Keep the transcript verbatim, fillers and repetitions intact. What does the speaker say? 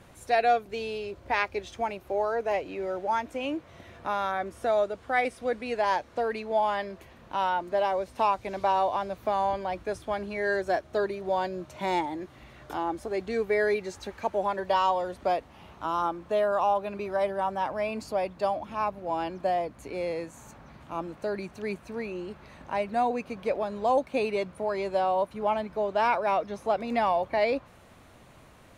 instead of the package twenty-four that you are wanting. Um, so the price would be that thirty-one um, that I was talking about on the phone. Like this one here is at thirty-one ten. Um, so they do vary just a couple hundred dollars, but um, they're all going to be right around that range. So I don't have one that is um, the thirty-three three. I know we could get one located for you though. If you wanted to go that route, just let me know, okay?